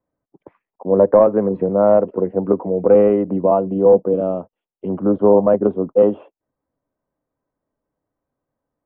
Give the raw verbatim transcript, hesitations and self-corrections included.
como le acabas de mencionar, por ejemplo, como Brave, Vivaldi, Opera, incluso Microsoft Edge.